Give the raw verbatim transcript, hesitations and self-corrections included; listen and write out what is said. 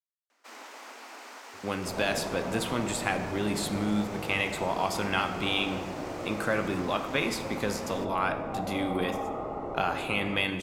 one's best, but this one just had really smooth mechanics while also not being incredibly luck-based, because it's a lot to do with uh, hand management.